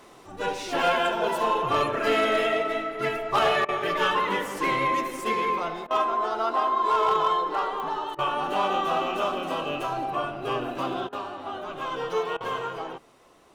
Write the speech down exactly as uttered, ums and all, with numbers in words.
The shadows overbreak with piping and with singing, with singing, la la la la la la la la la la la la la la la la la.